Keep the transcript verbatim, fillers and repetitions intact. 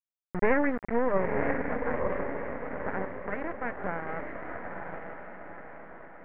Very good. I played at my job.